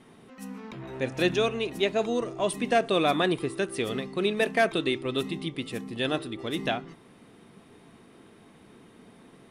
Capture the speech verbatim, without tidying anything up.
Per tre giorni via Cavour ha ospitato la manifestazione con il mercato dei prodotti tipici artigianato di qualità,